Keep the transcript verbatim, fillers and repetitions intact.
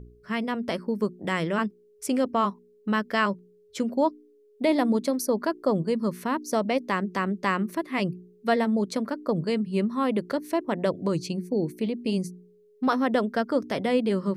hai năm tại khu vực Đài Loan, Singapore, Macau, Trung Quốc. Đây là một trong số các cổng game hợp pháp do Bet tám tám tám phát hành và là một trong các cổng game hiếm hoi được cấp phép hoạt động bởi chính phủ Philippines. Mọi hoạt động cá cược tại đây đều hợp